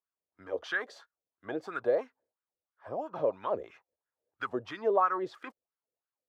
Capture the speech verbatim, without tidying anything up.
Milkshakes? Minutes in the day? How about money? The Virginia Lottery's fifty